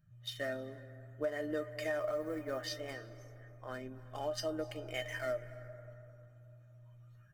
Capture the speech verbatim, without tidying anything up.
So, when I look out over your sands, I'm also looking at her.